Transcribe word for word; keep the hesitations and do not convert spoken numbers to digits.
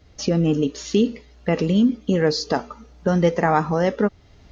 en Leipzig, Berlín y Rostock, donde trabajó de profesor.